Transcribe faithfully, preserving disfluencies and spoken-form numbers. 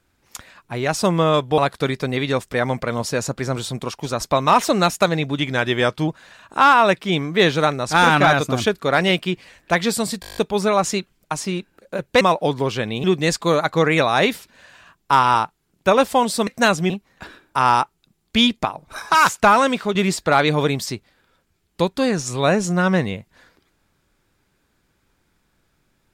A ja som bol, ktorý to nevidel v priamom prenose, ja sa priznám, že som trošku zaspal. Mal som nastavený budík na deviatu, ale kým, vieš, ranná sprcha, toto všetko, ranejky, takže som si to pozrel asi, asi päť mal odložený, minút neskôr ako real life a telefón som pätnásť minút a pípal. Stále mi chodili správy, hovorím si, toto je zlé znamenie.